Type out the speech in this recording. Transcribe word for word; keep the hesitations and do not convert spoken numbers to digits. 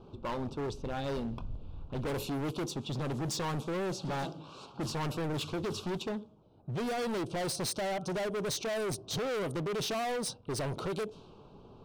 He's bowling to us today, and they got a few wickets, which is not a good sign for us, but good sign for English cricket's future. The only place to stay up to date with Australia's tour of the British Isles is on Cricket